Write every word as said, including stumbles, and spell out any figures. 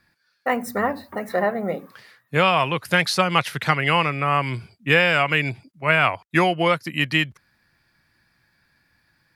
Thanks, Matt. Thanks for having me. Yeah, look, thanks so much for coming on. And um, yeah, I mean, wow, your work that you did